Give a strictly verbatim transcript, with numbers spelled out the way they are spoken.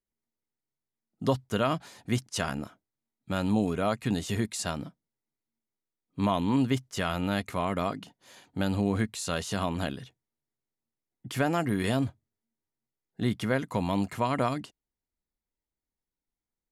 Dottera vitja henne, men mora kunne ikke hukse henne. Mannen vitja henne hver dag, men hun huksa ikke han heller. «Hvem er du igjen?» Likevel kom han hver dag.